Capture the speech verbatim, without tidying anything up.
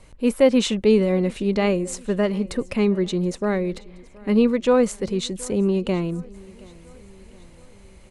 He said he should be there in a few days, for that he took Cambridge in his road, and he rejoiced that he should see me again.